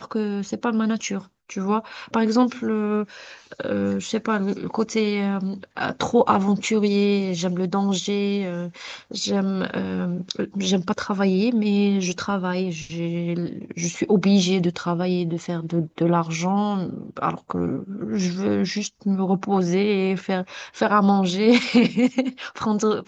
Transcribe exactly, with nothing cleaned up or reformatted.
que c'est pas ma nature, tu vois. Par exemple, euh, euh, je sais pas, le le côté euh, euh, trop aventurier, j'aime le danger, euh, j'aime euh, j'aime pas travailler, mais je travaille, j'ai, je suis obligée de travailler, de faire de, de l'argent, alors que je veux juste me reposer et faire faire à manger, prendre